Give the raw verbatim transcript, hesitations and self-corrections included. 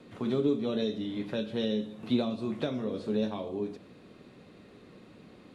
ผู้ช่วยดูပြောတဲ့ဒီ Federal ပြည်ထောင်စုတက်မတော်ဆိုတဲ့ဟာကို